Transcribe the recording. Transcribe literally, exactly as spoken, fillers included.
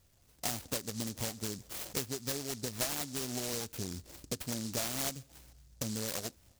aspect of many cult groups is that they will divide your loyalty between God and their